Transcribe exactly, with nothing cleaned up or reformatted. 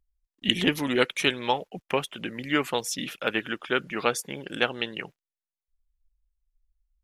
Il évolue actuellement au poste de milieu offensif avec le club du Racing Lermeño.